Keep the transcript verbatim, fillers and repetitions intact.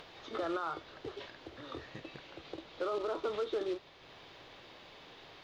Ia na. Te rog, vreau să văd și eu